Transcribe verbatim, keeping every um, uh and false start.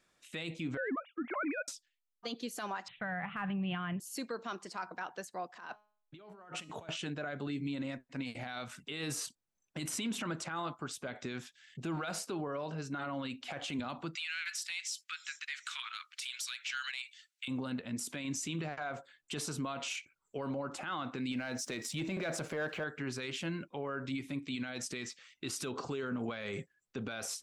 Thank you very much for joining us. Thank you so much for having me on. Super pumped to talk about this World Cup. The overarching question that I believe me and Anthony have is, it seems from a talent perspective, the rest of the world is not only catching up with the United States, but that they've caught up. Teams like Germany, England, and Spain seem to have just as much or more talent than the United States. Do you think that's a fair characterization, or do you think the United States is still clear and away the best